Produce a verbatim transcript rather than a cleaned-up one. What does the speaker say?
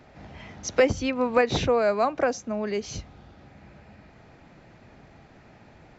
спасибо большое вам проснулись